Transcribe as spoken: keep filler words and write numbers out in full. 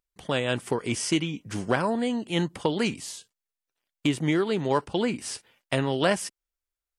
plan for a city drowning in police is merely more police and less